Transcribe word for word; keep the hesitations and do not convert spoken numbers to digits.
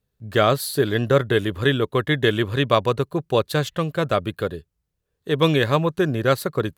Gas cylinder delivery ଲୋକଟି delivery ବାବଦକୁ ପଚାଶ ଟଙ୍କା ଦାବି କରେ ଏବଂ ଏହା ମୋତେ ନିରାଶ କରିଥାଏ।